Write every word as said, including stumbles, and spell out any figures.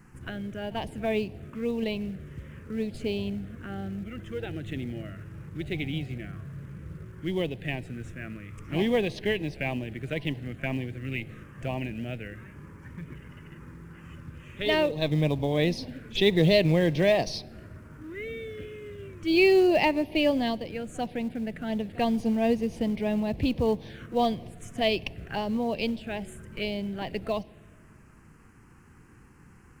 And uh, that's a very grueling routine. Um, we don't tour that much anymore. We take it easy now. We wear the pants in this family. And we wear the skirt in this family because I came from a family with a really dominant mother. Hey, now, little heavy metal boys, shave your head and wear a dress. Do you ever feel now that you're suffering from the kind of Guns N' Roses syndrome where people want to take uh, more interest in like the goth